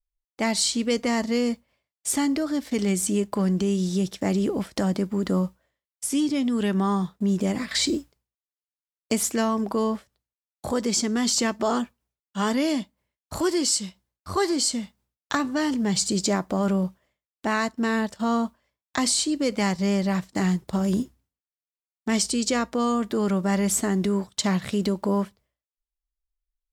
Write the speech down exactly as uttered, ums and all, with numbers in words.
در شیب دره صندوق فلزی گنده‌ای یکوری افتاده بود و زیر نور ماه می درخشید. اسلام گفت خودشه مشت جبار؟ آره خودشه خودشه. اول مشتی جبار و بعد مردها از شیب دره رفتند پایین. مشتی جبار دور و بر صندوق چرخید و گفت